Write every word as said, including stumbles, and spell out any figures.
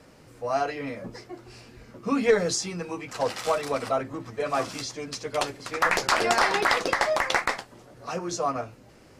Fly out of your hands. Who here has seen the movie called twenty-one about a group of M I T students took on the casino? Yeah. I was on a